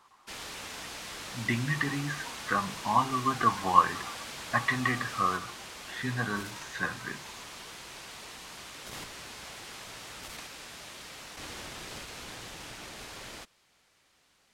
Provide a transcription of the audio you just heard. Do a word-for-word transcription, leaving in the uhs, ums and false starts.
Dignitaries from all over the world attended her funeral service.